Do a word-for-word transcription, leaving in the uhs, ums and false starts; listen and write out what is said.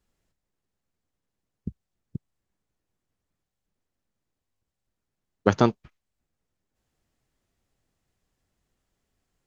Bastante.